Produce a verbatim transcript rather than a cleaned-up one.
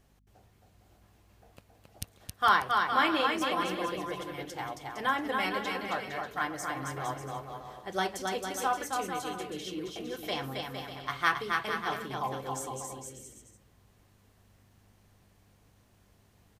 Hi, Hi, my name is Bonnie Richmond Mantel, and I'm the managing partner at Primus Family Law. I'd like to take this opportunity to wish you and your family a happy and healthy holiday season.